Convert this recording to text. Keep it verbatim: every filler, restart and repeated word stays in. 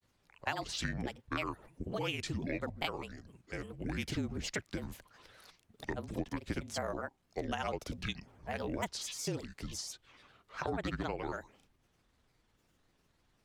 Well, seem like they're way too overbearing and way too restrictive of what my kids are allowed to do. I know that's silly, because how are they going to learn?